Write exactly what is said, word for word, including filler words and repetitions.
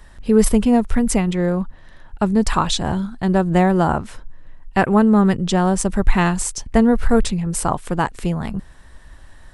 He was thinking of Prince Andrew, of Natasha, and of their love, at one moment jealous of her past, then reproaching himself for that feeling.